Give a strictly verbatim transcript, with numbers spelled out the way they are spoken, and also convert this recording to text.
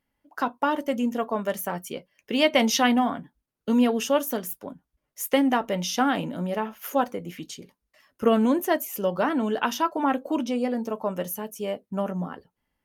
ca parte dintr-o conversație. Prieten, shine on. Îmi e ușor să-l spun. Stand up and shine îmi era foarte dificil. Pronunță-ți sloganul așa cum ar curge el într-o conversație normală.